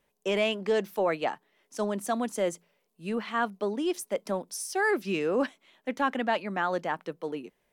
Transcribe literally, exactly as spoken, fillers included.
It ain't good for you. So when someone says, you have beliefs that don't serve you, they're talking about your maladaptive belief.